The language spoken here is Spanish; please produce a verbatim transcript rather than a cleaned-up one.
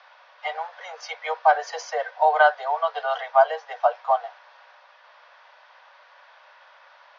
En un principio parece ser obra de uno de los rivales de Falcone.